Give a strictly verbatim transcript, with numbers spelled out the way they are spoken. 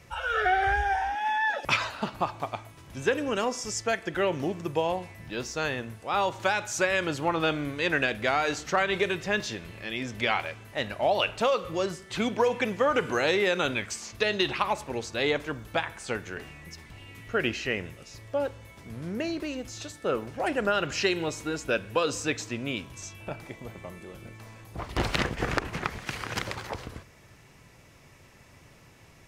Does anyone else suspect the girl moved the ball? Just saying. Well, Fat Sam is one of them internet guys trying to get attention, and he's got it. And all it took was two broken vertebrae and an extended hospital stay after back surgery. It's pretty shameless, but maybe it's just the right amount of shamelessness that Buzz sixty needs. Okay, what if I'm doing this?